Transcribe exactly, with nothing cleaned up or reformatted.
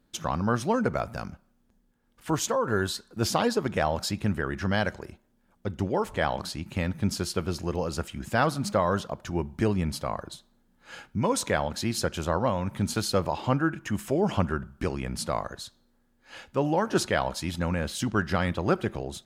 astronomers learned about them. For starters, the size of a galaxy can vary dramatically. A dwarf galaxy can consist of as little as a few thousand stars up to a billion stars. Most galaxies, such as our own, consist of one hundred to four hundred billion stars. The largest galaxies, known as supergiant ellipticals,